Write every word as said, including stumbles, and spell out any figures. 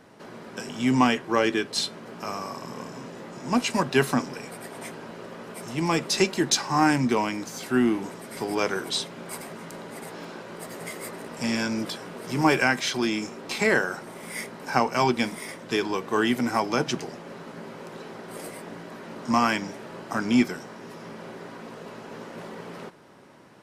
you might write it uh, much more differently. You might take your time going through the letters, and you might actually care how elegant they look or even how legible. Mine are neither.